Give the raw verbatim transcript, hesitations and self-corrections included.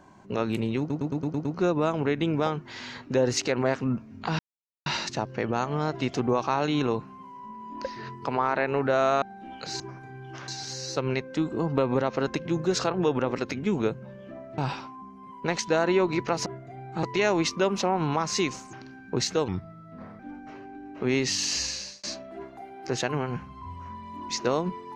nggak gini juga juga bang, breeding bang. Dari sekian banyak, ah capek banget itu dua kali loh. Kemarin udah semenit juga, oh, beberapa detik juga, sekarang beberapa detik juga. Ah, next dari Yogi Prasetya, Wisdom sama Massive. Wisdom, Wis, tulisannya mana? Wisdom.